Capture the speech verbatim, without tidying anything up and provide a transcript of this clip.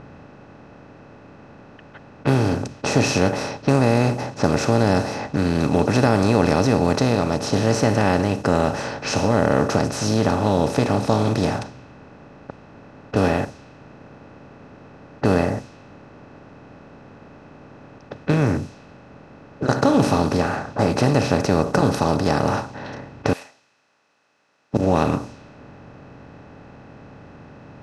嗯，确实，因为怎么说呢，嗯，我不知道你有了解过这个吗？其实现在那个首尔转机，然后非常方便。对，对，嗯，那更方便，哎，真的是就更方便了。对，我